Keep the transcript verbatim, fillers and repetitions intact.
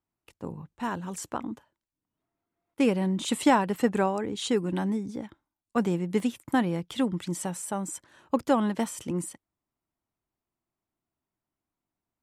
och pärlhalsband. Det är den tjugofjärde februari tjugohundranio och det vi bevittnar är kronprinsessans och Daniel Westlings